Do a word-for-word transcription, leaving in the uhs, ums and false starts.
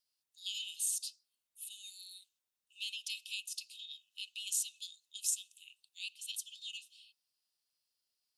last for many decades to come and be a symbol of something, right? Because that's what a lot of